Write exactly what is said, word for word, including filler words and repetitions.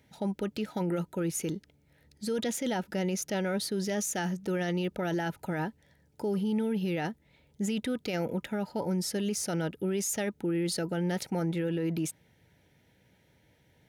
সম্পত্তি সংগ্ৰহ কৰিছিল, য'ত আছিল আফগানিস্তানৰ চুজা শ্বাহ দুৰাণীৰ পৰা লাভ কৰা কোহিনুৰ হীৰা, যিটো তেওঁ ওঠৰশ ঊনচল্লিছ চনত উৰিষ্যাৰ পুৰীৰ জগন্নাথ মন্দিৰলৈ দিছিল।